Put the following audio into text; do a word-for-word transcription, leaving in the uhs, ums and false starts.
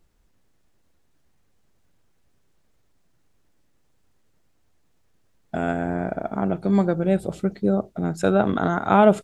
آه على قمة جبلية في أفريقيا، أنا تصدق أنا أعرف